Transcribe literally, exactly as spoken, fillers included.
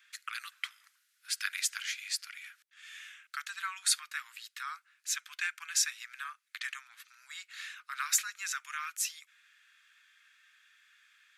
klenotů z té nejstarší historie. Katedrálou svatého Víta se poté ponese hymna Kde domov můj a následně za borácí